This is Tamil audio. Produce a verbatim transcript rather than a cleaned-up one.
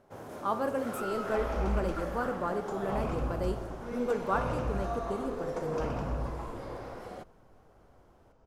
அவர்களின் செயல்கள் உங்களை எவ்வாறு பாதித்துள்ளன என்பதை உங்கள் வாழ்க்கை துணைக்கு தெரியப்படுத்துங்கள்.